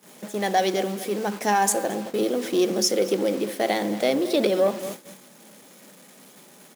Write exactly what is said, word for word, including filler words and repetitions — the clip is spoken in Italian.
mattina da vedere un film a casa, tranquillo, film, serie tv indifferente, e mi chiedevo